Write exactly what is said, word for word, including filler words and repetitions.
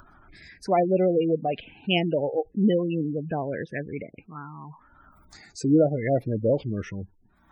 So I literally would like handle millions of dollars every day. Wow. So you like a guy from the Bell commercial.